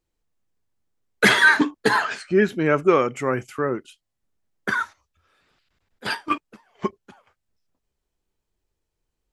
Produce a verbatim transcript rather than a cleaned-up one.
Excuse me, I've got a dry throat.